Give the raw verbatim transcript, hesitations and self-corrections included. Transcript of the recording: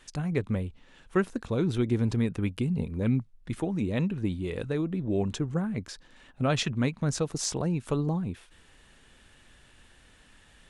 staggered me, for if the clothes were given to me at the beginning, then before the end of the year they would be worn to rags, and I should make myself a slave for life.